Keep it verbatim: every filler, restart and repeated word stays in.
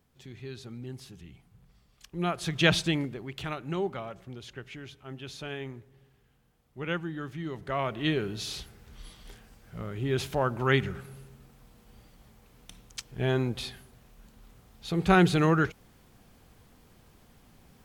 to his immensity. I'm not suggesting that we cannot know God from the Scriptures. I'm just saying, whatever your view of God is, uh, he is far greater. And sometimes in order